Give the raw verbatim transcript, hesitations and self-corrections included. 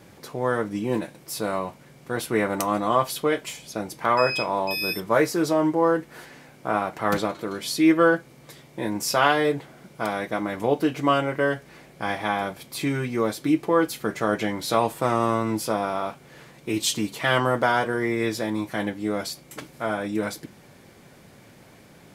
tour of the unit. So first we have an on-off switch, sends power to all the devices on board, uh, powers up the receiver. Inside uh, I got my voltage monitor. I have two U S B ports for charging cell phones, uh, H D camera batteries, any kind of U S, uh, U S B.